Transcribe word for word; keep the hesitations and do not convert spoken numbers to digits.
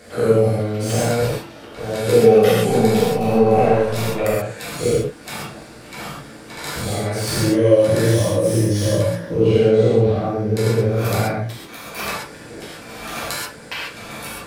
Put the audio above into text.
我觉得是我拿的那个可爱。